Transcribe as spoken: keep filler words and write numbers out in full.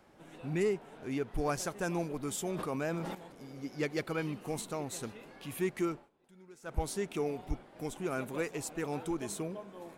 Mais pour un certain nombre de sons, quand même, il y, y a quand même une constance qui fait que tout nous laisse à penser qu'on peut construire un vrai espéranto des sons